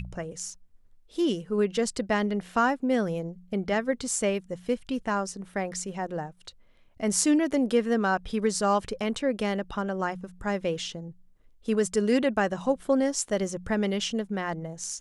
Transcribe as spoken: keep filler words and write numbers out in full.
place. He, who had just abandoned five million, endeavored to save the fifty thousand francs he had left, and sooner than give them up he resolved to enter again upon a life of privation. He was deluded by the hopefulness that is a premonition of madness.